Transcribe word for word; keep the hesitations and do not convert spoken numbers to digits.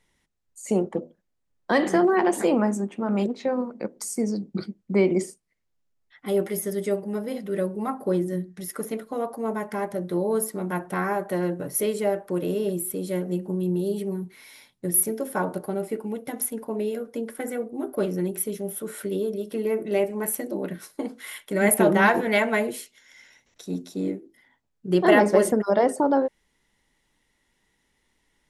Sinto. Antes eu não era assim, mas ultimamente eu, eu preciso deles. Aí eu preciso de alguma verdura, alguma coisa. Por isso que eu sempre coloco uma batata doce, uma batata, seja purê, seja legume mesmo. Eu sinto falta. Quando eu fico muito tempo sem comer, eu tenho que fazer alguma coisa, nem que seja um soufflé ali que le- leve uma cenoura. Que não é saudável, né? Mas que, que dê Ah, pra mas vai poder. cenoura é saudável.